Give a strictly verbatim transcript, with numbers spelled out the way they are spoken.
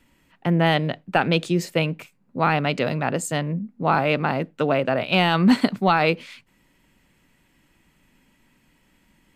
And then that make you think, why am I doing medicine? Why am I the way that I am? Why?